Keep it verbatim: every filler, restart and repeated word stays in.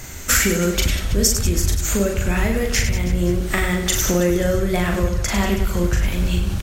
Field was used for driver training and for low-level tactical training.